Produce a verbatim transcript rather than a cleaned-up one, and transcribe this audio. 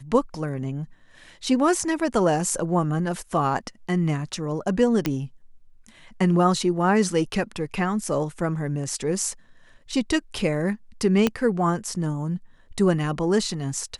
book learning, she was nevertheless a woman of thought and natural ability. And while she wisely kept her counsel from her mistress, she took care to make her wants known to an abolitionist.